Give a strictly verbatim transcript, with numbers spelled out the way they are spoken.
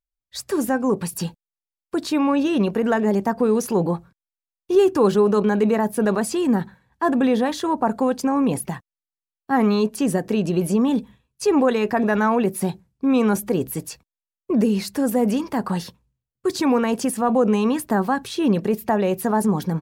Что за глупости? Почему ей не предлагали такую услугу? Ей тоже удобно добираться до бассейна от ближайшего парковочного места, а не идти за три-девять земель, тем более, когда на улице минус тридцать. Да и что за день такой? Почему найти свободное место вообще не представляется возможным?